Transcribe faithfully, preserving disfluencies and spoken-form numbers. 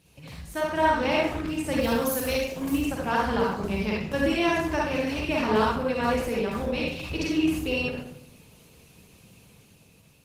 सत्रह गैर मुल्की सैयाहों समेत उन्नीस अफराद हलाक हुए हैं। वज़ीर आज़म का कहना है कि हलाक होने वाले सैयाहों में इटली, स्पेन,